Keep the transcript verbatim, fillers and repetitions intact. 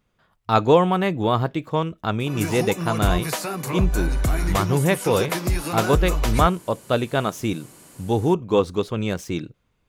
আগৰ মানে গুৱাহাটীখন আমি নিজে দেখা নাই কিন্তু মানুহে কয় আগতে ইমান অট্টালিকা নাছিল, বহুত গছ-গছনি আছিল